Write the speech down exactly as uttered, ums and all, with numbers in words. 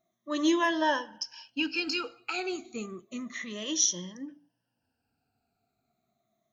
When you are loved, you can do anything in creation.